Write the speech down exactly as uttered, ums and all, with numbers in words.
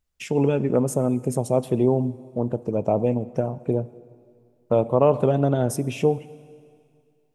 الشغل بقى بيبقى مثلا تسع ساعات في اليوم، وانت بتبقى تعبان وبتاع كده. فقررت بقى ان انا هسيب الشغل